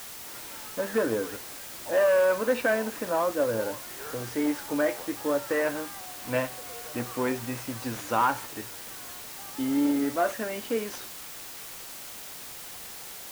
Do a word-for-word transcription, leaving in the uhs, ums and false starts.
Mas beleza. É, vou deixar aí no final, galera, pra vocês como é que ficou a Terra, né? Depois desse desastre. E basicamente é isso.